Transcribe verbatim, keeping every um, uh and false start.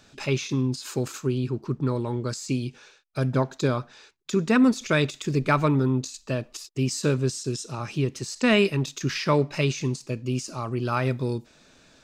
patients for free who could no longer see a doctor, to demonstrate to the government that these services are here to stay and to show patients that these are reliable.